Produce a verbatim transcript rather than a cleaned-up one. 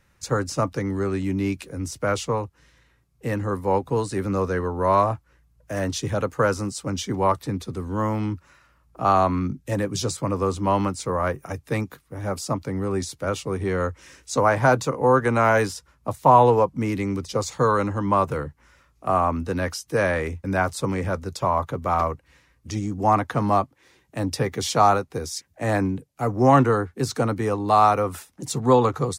heard something really unique and special in her vocals, even though they were raw. And she had a presence when she walked into the room. Um, and it was just one of those moments where I, I think I have something really special here. So I had to organize a follow-up meeting with just her and her mother um, the next day. And that's when we had the talk about, do you want to come up and take a shot at this? And I warned her, it's going to be a lot of, it's a roller coaster.